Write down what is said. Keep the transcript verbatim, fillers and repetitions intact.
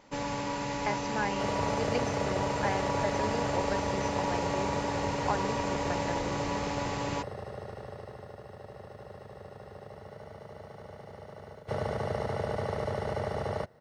As my siblings know, I am settling overseas for my youth or live with my family.